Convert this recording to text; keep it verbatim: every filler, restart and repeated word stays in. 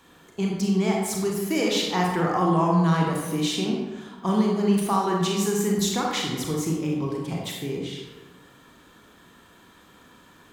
empty nets with fish after a long night of fishing. Only when he followed Jesus' instructions was he able to catch fish.